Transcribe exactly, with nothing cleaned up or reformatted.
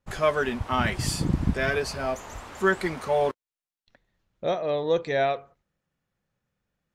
covered in ice. That is how freaking cold. Uh-oh, look out.